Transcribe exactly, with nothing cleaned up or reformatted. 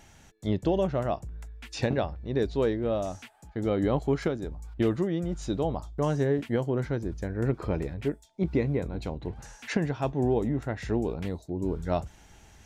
你多多少少前掌你得做一个这个圆弧设计吧，有助于你启动嘛。中华鞋圆弧的设计简直是可怜，就是一点点的角度，甚至还不如我预帅十五的那个弧度，你知道。